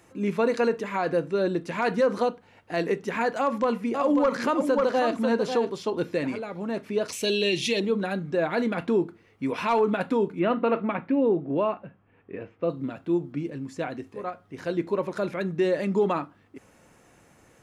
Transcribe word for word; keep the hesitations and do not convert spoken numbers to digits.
لفريق الاتحاد. الاتحاد يضغط، الاتحاد افضل في اول خمسة دقائق من هذا الشوط الشوط الثاني. اللعب هناك في اقصى الجهه اليمنى عند علي معتوق، يحاول معتوق، ينطلق معتوق ويصطد معتوق بالمساعد الثاني، يخلي كرة في الخلف عند انجوما.